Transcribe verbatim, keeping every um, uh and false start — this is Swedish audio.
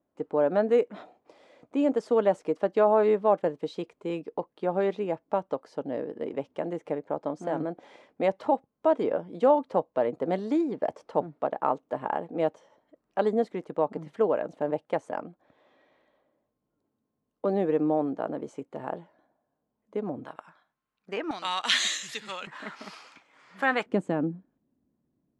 på det. Men det, det är inte så läskigt för att jag har ju varit väldigt försiktig och jag har ju repat också nu i veckan. Det ska vi prata om sen. Mm. Men, men jag toppade ju. Jag toppade inte, men livet toppade mm. allt det här. Med att Alina skulle tillbaka mm. till Florens för en vecka sedan. Och nu är det måndag när vi sitter här. Det är måndag, va? Det är måndag. Ja, du hör. För en vecka sedan